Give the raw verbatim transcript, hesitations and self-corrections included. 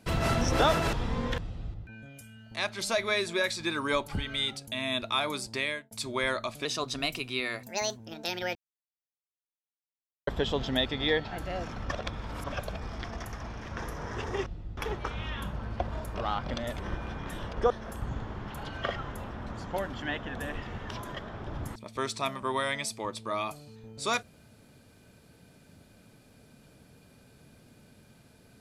Stop! After Segways, we actually did a real pre-meet, and I was dared to wear official Jamaica gear. Really? You're gonna dare me to wear official Jamaica gear? I did. Rocking it. Go. Supporting Jamaica today. It's my first time ever wearing a sports bra. So I